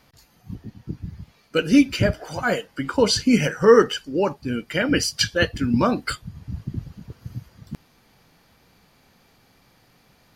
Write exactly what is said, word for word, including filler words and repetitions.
But he kept quiet because he had heard what the chemist said to the monk.